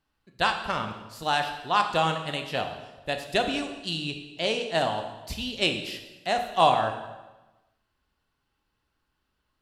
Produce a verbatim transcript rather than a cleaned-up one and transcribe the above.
dot com slash locked on N H L. That's W E A L T H F R